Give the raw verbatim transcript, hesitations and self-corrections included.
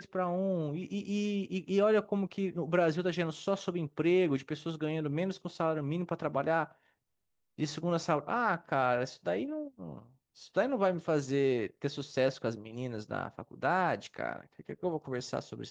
para um. E, e, e, e olha como que o Brasil está gerando só sobre emprego, de pessoas ganhando menos que o salário mínimo para trabalhar de segunda saúde. Ah, cara, isso daí não. Isso daí não vai me fazer ter sucesso com as meninas da faculdade, cara. Por que que eu vou conversar sobre